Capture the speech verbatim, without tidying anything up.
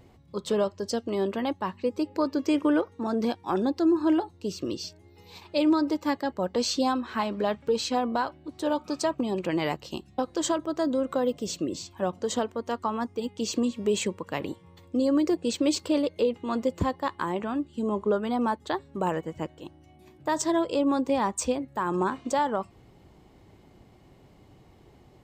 উচ্চ রক্তচাপ নিয়ন্ত্রণে প্রাকৃতিক পদ্ধতিগুলোর মধ্যে অন্যতম হলো কিশমিশ। এর মধ্যে থাকা পটাশিয়াম হাই ব্লাড প্রেশার বা উচ্চ রক্তচাপ নিয়ন্ত্রণে রাখে। রক্ত স্বল্পতা দূর করে কিশমিশ। রক্ত স্বল্পতা কমাতে কিশমিশ বেশ উপকারী। নিয়মিত কিশমিশ খেলে এর মধ্যে থাকা আয়রন হিমোগ্লোবিনের মাত্রা বাড়াতে থাকে। তাছাড়াও এর মধ্যে আছে তামা, যা রক্ত